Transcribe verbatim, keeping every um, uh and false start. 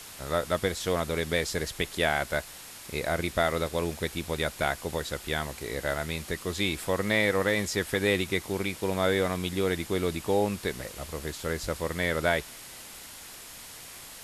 la, la persona dovrebbe essere specchiata e al riparo da qualunque tipo di attacco. Poi sappiamo che è raramente così. Fornero, Renzi e Fedeli che curriculum avevano migliore di quello di Conte? Beh, la professoressa Fornero, dai,